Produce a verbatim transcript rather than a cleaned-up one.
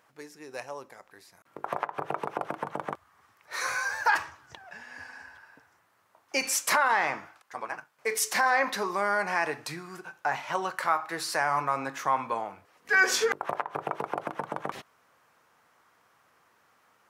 Basically the helicopter sound. It's time! Trombonana. It's time to learn how to do a helicopter sound on the trombone.